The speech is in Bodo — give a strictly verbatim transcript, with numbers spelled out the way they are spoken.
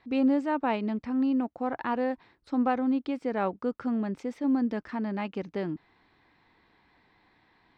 बेनो जाबाय नोंथांनि न'खर आरो सम्बारूनि गेजेराव गोखों मोनसे सोमोन्दो खानो नागिरदों.